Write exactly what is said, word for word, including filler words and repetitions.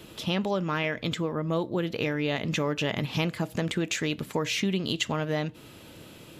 Campbell and Meyer into a remote wooded area in Georgia and handcuffed them to a tree before shooting each one of them.